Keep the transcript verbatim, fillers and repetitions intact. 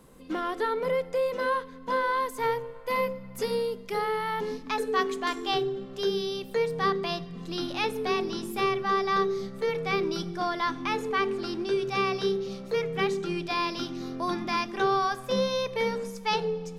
Madame Rüttima, was hättet Sie gern? Es Pack Spaghetti fürs Papettli, es Bärli Servala für den Nicola, es Päckli Nüdeli für Prästüdeli und eine grosse Büchse Fett.